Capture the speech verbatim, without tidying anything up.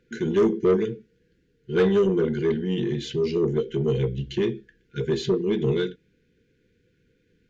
que Léopold, régnant malgré lui et songeant ouvertement à abdiquer, avait sombré dans l'alcoolisme.